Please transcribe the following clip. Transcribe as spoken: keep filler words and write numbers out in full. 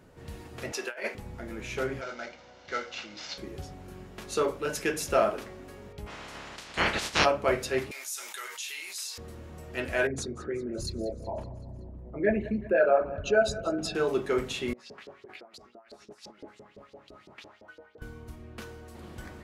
And today I'm going to show you how to make goat cheese spheres. So let's get started. I'm going to start by taking some goat cheese and adding some cream in a small pot. I'm going to heat that up just until the goat cheese becomes nice and smooth.